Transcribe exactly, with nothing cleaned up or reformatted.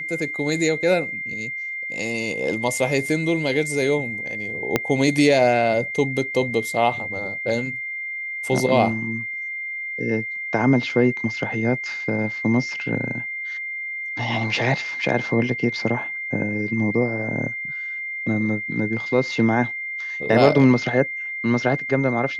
حته الكوميديا وكده يعني. يعني المسرحيتين دول ما جاش زيهم يعني، وكوميديا توب التوب بصراحه، ما فاهم، فظاع. أم، آه، اتعمل شوية مسرحيات في في مصر. آه، يعني مش عارف مش عارف أقول لك إيه بصراحة. آه، الموضوع آه، ما, ما, ما بيخلصش معاه. يعني برضو من لا المسرحيات من المسرحيات الجامدة، معرفش